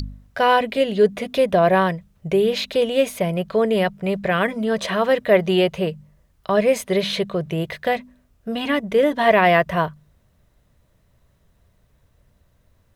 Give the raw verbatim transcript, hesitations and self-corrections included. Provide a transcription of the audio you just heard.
कारगिल युद्ध के दौरान देश के लिए सैनिकों ने अपने प्राण न्योछावर कर दिए थे और इस दृश्य को देखकर मेरा दिल भर आया था।